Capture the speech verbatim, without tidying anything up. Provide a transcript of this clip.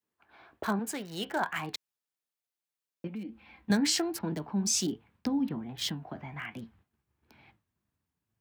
棚子一个挨着绿，能生存的空隙都有人生活在那里。